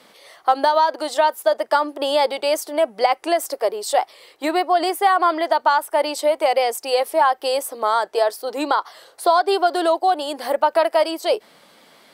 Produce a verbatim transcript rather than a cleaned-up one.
અમદાવાદ ગુજરાત સ્થિત company એડ્યુટેસ્ટને blacklist કરી છે. યુપી પોલીસે આ મામલે તપાસ કરી છે, ત્યારે એસટીએફે આ કેસમાં અત્યાર સુધીમાં સો થી વધુ લોકોની ધરપકડ કરી છે.